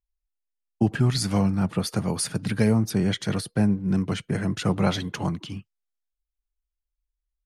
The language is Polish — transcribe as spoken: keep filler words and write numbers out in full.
Upiór zwolna prostował swe drgające jeszcze rozpędnym pośpiechem przeobrażeń członki.